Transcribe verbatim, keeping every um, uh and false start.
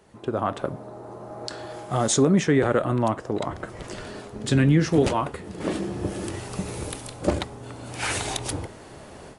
to the hot tub. Uh, so let me show you how to unlock the lock. It's an unusual lock.